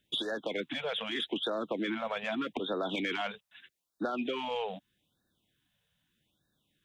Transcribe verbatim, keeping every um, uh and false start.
de carreteras. Hoy escuchaba también en la mañana pues a la general dando